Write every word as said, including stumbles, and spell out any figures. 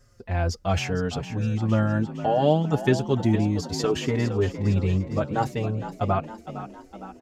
as ushers. As ushers we ushers, learn ushers, all the physical all duties the associated with leading, but nothing about